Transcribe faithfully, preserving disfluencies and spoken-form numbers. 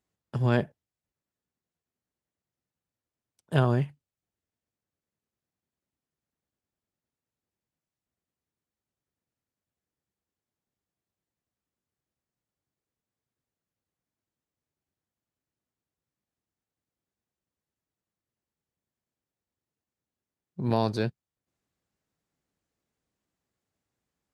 Ouais. Ah ouais? Mon Dieu.